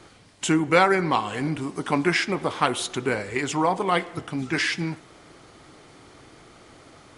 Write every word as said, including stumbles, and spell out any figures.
to bear in mind that the condition of the House today is rather like the condition